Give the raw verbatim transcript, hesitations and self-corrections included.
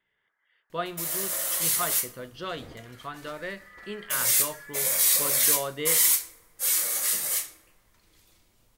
با این وجود میخواید که تا جایی که امکان داره این اهداف رو با داده